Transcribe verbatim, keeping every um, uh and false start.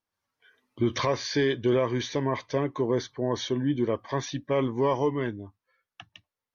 Le tracé de la rue Saint-Martin correspond à celui de la principale voie romaine.